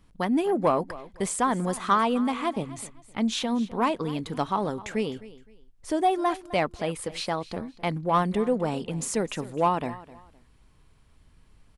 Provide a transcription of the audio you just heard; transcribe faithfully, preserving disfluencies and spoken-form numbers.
When they awoke, the sun was high in the heavens and shone brightly into the hollow tree. So they left their place of shelter and wandered away in search of water.